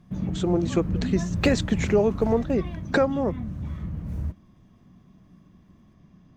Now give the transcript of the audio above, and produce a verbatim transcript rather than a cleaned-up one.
Pour que ce monde il soit plus triste, qu'est-ce que tu leur recommanderais? Comment?